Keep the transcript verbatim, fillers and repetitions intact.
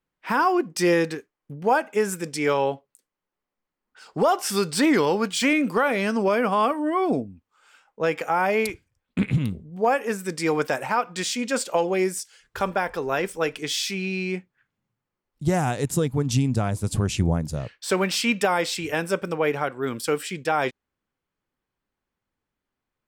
How did, what is the deal? What's the deal with Jean Grey in the White Hot Room? Like, I, what is the deal with that? How, does she just always come back alive? Like, is she... Yeah, it's like when Jean dies, that's where she winds up. So when she dies, she ends up in the White Hot Room. So if she dies,